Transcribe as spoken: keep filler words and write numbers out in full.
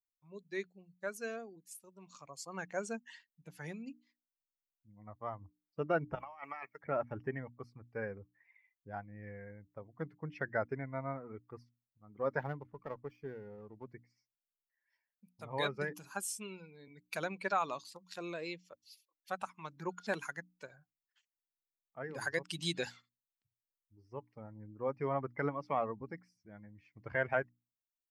العمود ده يكون كذا وتستخدم خرسانة كذا، أنت فاهمني؟ أنا فاهمك. تصدق أنت نوعًا ما على فكرة قفلتني من القسم بتاعي ده، يعني أنت ممكن تكون شجعتني إن أنا أنقل القسم، أنا دلوقتي حاليًا بافكر أخش robotics أنت اللي هو بجد زي أنت حاسس إن إن الكلام كده على أقسام خلّى إيه ف ف فتح مدركنا لحاجات أيوه لحاجات بالضبط. جديدة. بالضبط، يعني دلوقتي وأنا باتكلم أصلًا على الrobotics يعني مش متخيل حياتي.